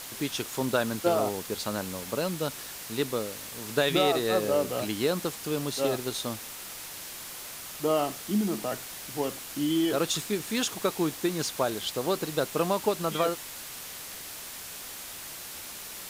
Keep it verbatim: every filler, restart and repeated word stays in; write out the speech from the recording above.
Кирпичик фундамент да. его персонального бренда, либо в доверие да, да, да, да. клиентов к твоему да. сервису. Да, именно так. Вот. И... Короче, фишку какую-то ты не спалишь, что вот, ребят, промокод на два...